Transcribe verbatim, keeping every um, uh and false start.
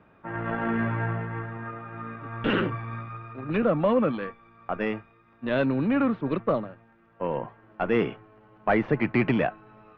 ഉണ്ണിയുടെ അമ്മാവനല്ലേ? അതെ, ഞാൻ ഉണ്ണിയുടെ ഒരു സുഹൃത്താണ്. ഓ അതെ, പൈസ കിട്ടിയിട്ടില്ല.